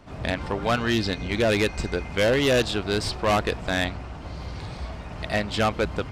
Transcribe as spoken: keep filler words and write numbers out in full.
and for one reason: you got to get to the very edge of this sprocket thing and jump at the